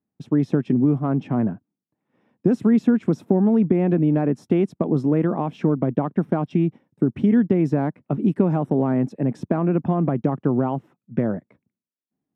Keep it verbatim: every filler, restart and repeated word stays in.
research in Wuhan, China. This research was formally banned in the United States, but was later offshored by Doctor Fauci through Peter Daszak of EcoHealth Alliance and expounded upon by Doctor Ralph Baric.